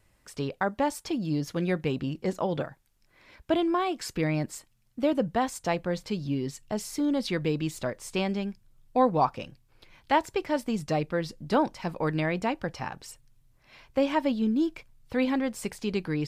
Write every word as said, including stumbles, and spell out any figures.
are best to use when your baby is older. But in my experience, they're the best diapers to use as soon as your baby starts standing or walking. That's because these diapers don't have ordinary diaper tabs. They have a unique three hundred sixty degree